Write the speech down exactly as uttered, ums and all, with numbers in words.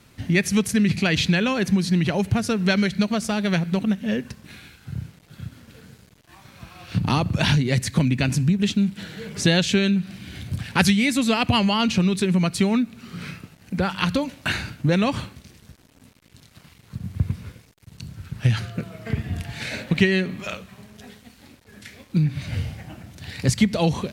Jetzt wird es nämlich gleich schneller, jetzt muss ich nämlich aufpassen. Wer möchte noch was sagen? Wer hat noch einen Held? Ab, jetzt kommen die ganzen biblischen. Sehr schön. Also Jesus und Abraham waren schon, nur zur Information. Da, Achtung, wer noch? Ja. Okay. Es gibt auch